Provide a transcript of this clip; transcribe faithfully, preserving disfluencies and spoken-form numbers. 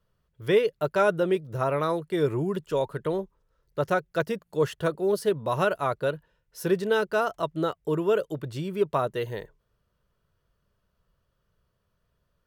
वे, अकादमिक धारणाओं के रूढ़ चौखटों, तथा कथित कोष्ठकों से बाहर आकर, सृजना का अपना उर्वर उपजीव्य पाते हैं